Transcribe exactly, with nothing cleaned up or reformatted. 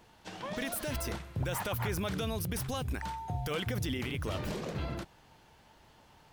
Представьте, доставка из Макдональдс бесплатна. Только в Delivery Club.